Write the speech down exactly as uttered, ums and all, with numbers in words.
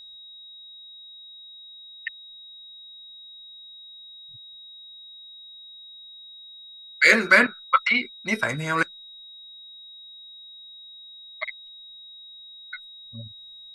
เป็นเป็นวันนี้นิสัยแมวเลย